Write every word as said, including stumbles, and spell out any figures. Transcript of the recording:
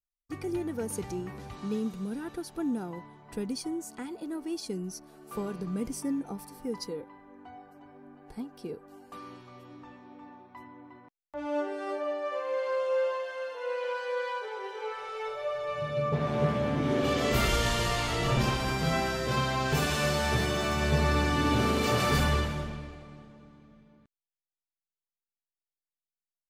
Medical University, named Moratos Pannau, Traditions and Innovations for the Medicine of the Future. Thank you.